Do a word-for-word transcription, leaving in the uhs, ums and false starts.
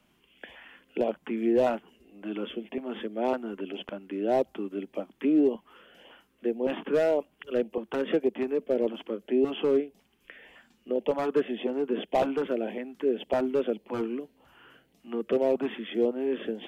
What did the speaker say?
la actividad de las últimas semanas de los candidatos del partido demuestra la importancia que tiene para los partidos hoy no tomar decisiones de espaldas a la gente, de espaldas al pueblo, no tomar decisiones en